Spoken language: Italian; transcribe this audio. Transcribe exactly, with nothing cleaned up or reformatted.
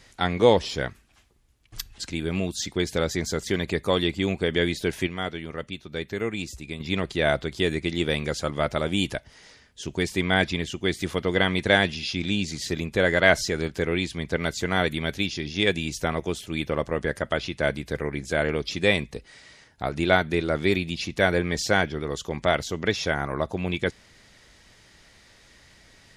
angoscia. Scrive Muzzi, questa è la sensazione che accoglie chiunque abbia visto il filmato di un rapito dai terroristi che inginocchiato chiede che gli venga salvata la vita. Su queste immagini e su questi fotogrammi tragici l'ISIS e l'intera galassia del terrorismo internazionale di matrice jihadista hanno costruito la propria capacità di terrorizzare l'Occidente. Al di là della veridicità del messaggio dello scomparso bresciano, la comunicazione